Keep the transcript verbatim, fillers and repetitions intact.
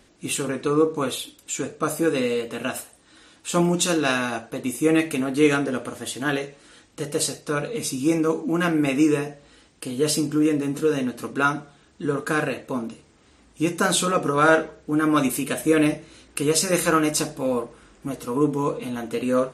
y sobre todo pues su espacio de terraza. Son muchas las peticiones que nos llegan de los profesionales de este sector exigiendo unas medidas que ya se incluyen dentro de nuestro plan Lorca Responde. Y es tan solo aprobar unas modificaciones que ya se dejaron hechas por nuestro grupo en la anterior